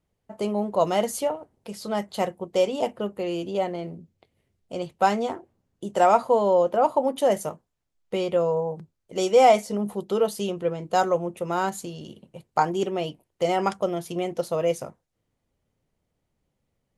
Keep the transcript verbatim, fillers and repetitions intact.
tengo un comercio, que es una charcutería, creo que dirían en, en España, y trabajo, trabajo mucho de eso, pero la idea es en un futuro sí implementarlo mucho más y expandirme y tener más conocimiento sobre eso.